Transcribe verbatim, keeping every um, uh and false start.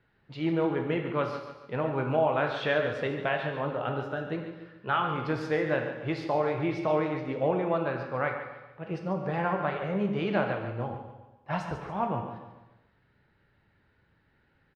Gmail with me because, you know, we more or less share the same passion, want to understand things. Now he just say that his story, his story is the only one that is correct. But it's not backed out by any data that we know. That's the problem.